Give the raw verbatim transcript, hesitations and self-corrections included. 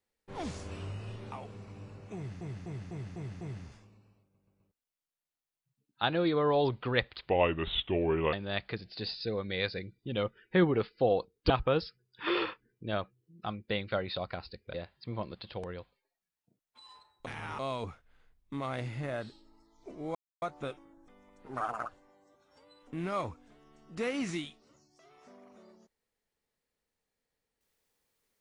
I know you were all gripped by the storyline there because it's just so amazing. You know, who would have thought Dappers? No, I'm being very sarcastic there. Yeah, let's move on to the tutorial. Oh, my head. What the... No, Daisy!